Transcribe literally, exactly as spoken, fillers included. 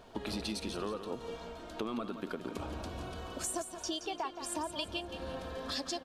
को किसी चीज की जरूरत हो तो मैं मदद भी कर दूंगा। सब ठीक है डॉक्टर साहब, लेकिन जब